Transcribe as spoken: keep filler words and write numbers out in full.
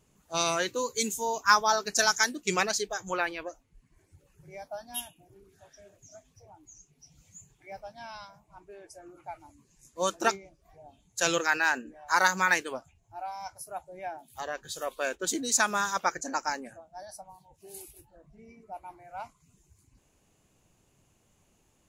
Uh, itu info awal kecelakaan itu gimana sih Pak mulanya Pak? Kelihatannya dari sopir truk itu kan, kelihatannya ambil jalur kanan. Oh truk ya. Jalur kanan, ya. Arah mana itu Pak? Arah ke Surabaya. Arah ke Surabaya. Terus ini sama apa kecelakaannya? Kecelakaannya sama mobil pribadi warna merah.